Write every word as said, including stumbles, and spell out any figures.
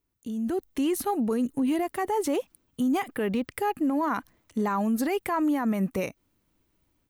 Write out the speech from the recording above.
ᱤᱧ ᱫᱚ ᱛᱤᱥᱦᱚᱸ ᱵᱟᱹᱧ ᱩᱭᱦᱟᱹᱨ ᱟᱠᱟᱫᱟ ᱡᱮ ᱤᱧᱟᱹᱜ ᱠᱨᱮᱰᱤᱴ ᱠᱟᱨᱰ ᱱᱚᱶᱟ ᱞᱟᱣᱩᱧᱡ ᱨᱮᱭ ᱠᱟᱹᱢᱤᱭᱟ ᱢᱮᱱᱛᱮ !